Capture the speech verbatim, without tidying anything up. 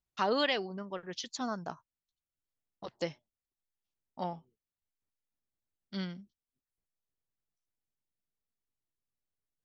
가을에 오는 거를 추천한다. 어때? 어, 응,